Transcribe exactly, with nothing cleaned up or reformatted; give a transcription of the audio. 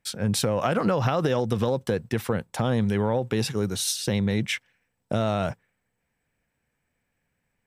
And so I don't know how they all developed at different time. They were all basically the same age. Uh,